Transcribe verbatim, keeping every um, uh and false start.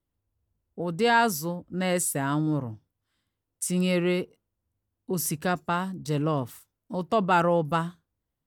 Ụdị azụ na-ese anwụrụ tinyere osikapa jollof, ụtọ bara ụba